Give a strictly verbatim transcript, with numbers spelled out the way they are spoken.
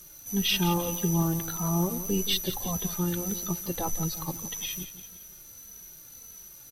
Nashao Yuan Kao reached the quarterfinals of the doubles competition.